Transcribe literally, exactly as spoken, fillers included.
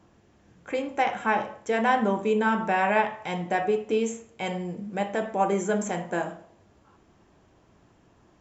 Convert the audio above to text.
CleanTech Height Jalan Novena Barat and Diabetes and Metabolism Centre